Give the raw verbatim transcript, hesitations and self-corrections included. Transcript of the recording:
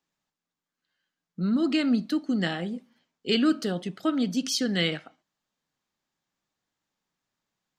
Mogami Tokunai est l'auteur du premier dictionnaire